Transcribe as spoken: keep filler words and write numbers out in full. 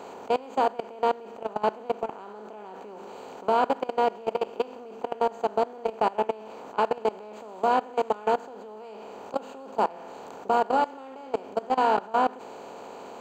તેની સાથે તેના મિત્ર વાઘને પણ આમંત્રણ આપ્યું. વાઘ તેના ઘેરે એક મિત્રના સંબંધને કારણે આવીને બેઠો. વાઘને માણસો જોવે તો શું થાય? ભાગવા જ માંડે ને બધા. વાઘ